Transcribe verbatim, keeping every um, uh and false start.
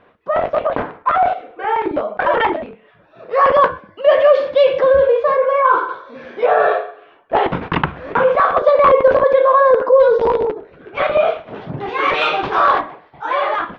Meglio, arrenditi. Raga, mio joystick non mi servirà. Mi sta possedendo, sto facendo male al culo. Vieni, vieni.